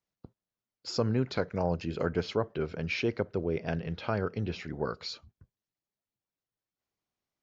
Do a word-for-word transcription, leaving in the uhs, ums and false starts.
Some new technologies are disruptive and shake up the way an entire industry works.